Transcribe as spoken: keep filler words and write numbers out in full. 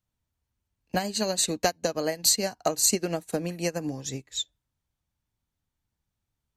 Naix a la ciutat de València al si d'una família de músics.